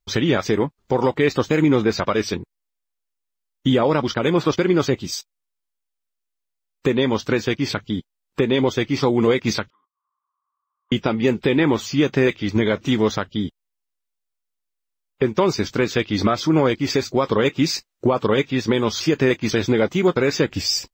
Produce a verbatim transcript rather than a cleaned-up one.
sería cero, por lo que estos términos desaparecen. Y ahora buscaremos los términos x. Tenemos tres equis aquí. Tenemos x o uno equis aquí. Y también tenemos siete equis negativos aquí. Entonces tres equis más uno equis es cuatro equis, cuatro equis menos siete equis es negativo tres equis.